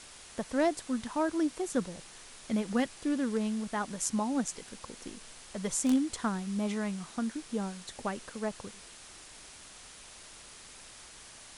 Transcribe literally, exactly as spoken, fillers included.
The threads were hardly visible, and it went through the ring without the smallest difficulty, at the same time measuring a hundred yards quite correctly.